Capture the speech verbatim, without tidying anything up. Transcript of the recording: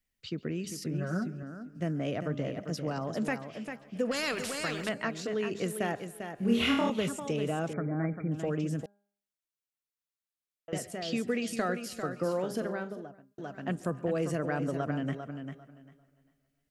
puberty sooner, sooner than they ever did ever as did well. As in, well. Fact, in fact, the way I would frame it actually, actually is that, is that we have all this data from the nineteen forties and that says puberty starts for girls at around eleven and for boys at around eleven and a half.